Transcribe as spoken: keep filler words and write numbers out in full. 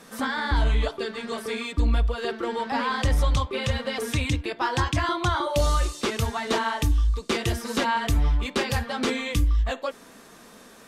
Yo te digo si tú me puedes provocar, eso no quiere decir que pa' la cama voy. Quiero bailar, tú quieres sudar y pegarte a mí el cuerpo.